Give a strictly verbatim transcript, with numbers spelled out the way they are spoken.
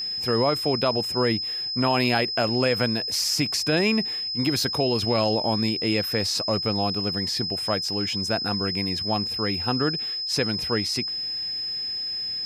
Through oh four three three, nine eight, one one, one six. You can give us a call as well on the E F S open line delivering simple freight solutions. That number again is one three hundred, seven three six.